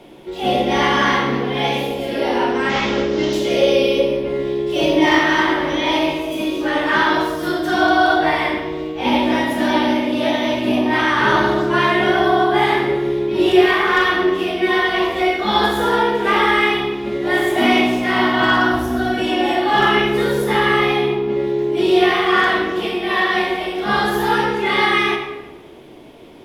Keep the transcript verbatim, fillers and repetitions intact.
Kinder haben Recht für Meinung bestehen. Kinder haben Recht, sich mal auszutoben. Eltern sollen ihre Kinder auch mal loben. Wir haben Kinderrechte groß und klein, das Recht darauf, so wie wir wollen zu sein. Wir haben Kinderrechte groß und klein.